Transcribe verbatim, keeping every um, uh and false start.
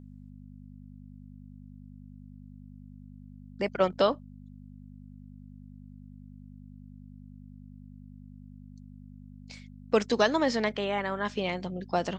De pronto, Portugal no me suena que haya ganado una final en dos mil cuatro.